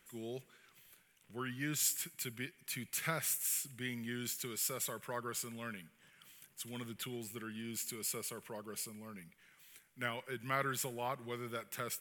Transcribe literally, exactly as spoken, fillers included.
school, we're used to be, to tests being used to assess our progress in learning. It's one of the tools that are used to assess our progress in learning. Now, it matters a lot whether that test